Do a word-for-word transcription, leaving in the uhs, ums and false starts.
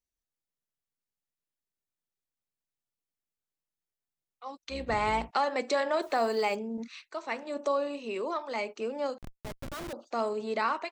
Ok bà ơi, mà chơi nối từ là có phải như tôi hiểu không, là kiểu như nói một từ gì đó bắt